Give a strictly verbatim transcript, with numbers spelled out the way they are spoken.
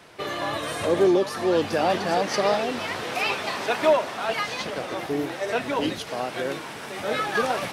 Overlooks the little downtown side. Check out the cool beach spot here.